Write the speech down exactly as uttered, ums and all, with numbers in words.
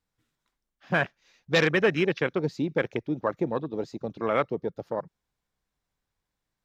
Eh, verrebbe da dire certo che sì, perché tu in qualche modo dovresti controllare la tua piattaforma.